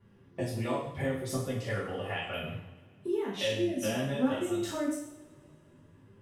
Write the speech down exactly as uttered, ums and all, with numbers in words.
As we all prepare for something terrible to happen. Yeah, she And is then it running doesn't. towards